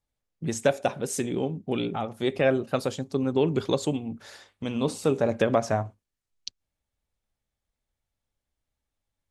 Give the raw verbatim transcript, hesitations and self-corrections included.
بيستفتح بس اليوم، وعلى فكره ال خمسة وعشرين طن دول بيخلصوا م- من نص لثلاث ارباع ساعه.